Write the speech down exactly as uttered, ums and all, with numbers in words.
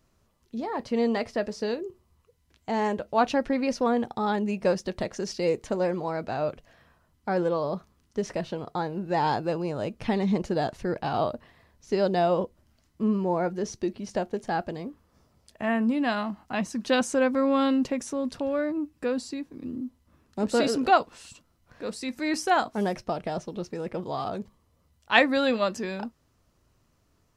yeah, tune in next episode and watch our previous one on the Ghost of Texas State to learn more about our little discussion on that that we like kind of hinted at throughout, so you'll know more of the spooky stuff that's happening. And, you know, I suggest that everyone takes a little tour and go see, go see some ghosts. Go see for yourself. Our next podcast will just be like a vlog. I really want to.